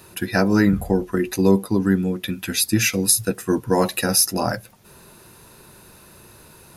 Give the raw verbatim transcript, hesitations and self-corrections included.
to heavily incorporate local remote interstitials that were broadcast live.